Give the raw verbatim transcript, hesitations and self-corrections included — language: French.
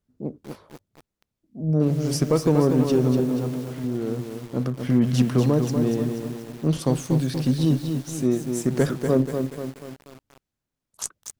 Bon, je sais pas comment le dire de manière un peu plus, euh, un peu plus diplomate, mais on s'en fout de ce qu'il dit. C'est c'est per-